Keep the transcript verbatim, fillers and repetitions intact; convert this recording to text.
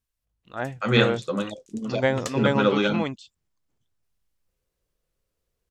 não é? A Porque menos, também não não ganham, não na ganham Primeira todos Liga. muito.